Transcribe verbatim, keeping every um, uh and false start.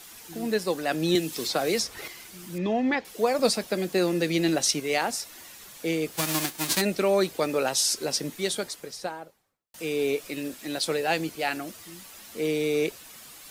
un desdoblamiento, ¿sabes? No me acuerdo exactamente de dónde vienen las ideas. Eh, cuando me concentro y cuando las, las empiezo a expresar eh, en, en la soledad de mi piano, eh,